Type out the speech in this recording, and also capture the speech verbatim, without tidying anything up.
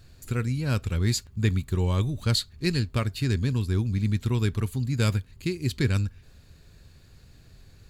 Entraría a través de microagujas en el parche de menos de un milímetro de profundidad que esperan